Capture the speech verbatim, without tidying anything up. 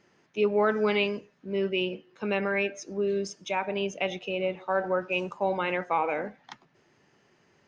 The award-winning movie commemorates Wu's Japanese-educated, hard-working coal miner father.